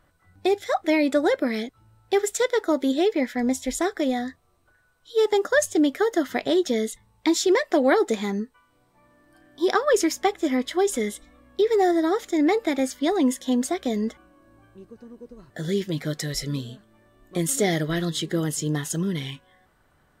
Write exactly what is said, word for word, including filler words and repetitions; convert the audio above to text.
It felt very deliberate. It was typical behavior for Mister Sakuya. He had been close to Mikoto for ages, and she meant the world to him. He always respected her choices, even though that often meant that his feelings came second. Leave Mikoto to me. Instead, why don't you go and see Masamune?